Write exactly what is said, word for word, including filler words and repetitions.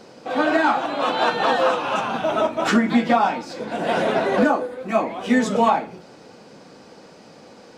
Cut it out. Creepy guys. No, no, here's why.